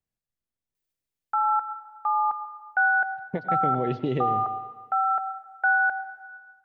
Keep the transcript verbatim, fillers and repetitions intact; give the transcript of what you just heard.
Muy bien.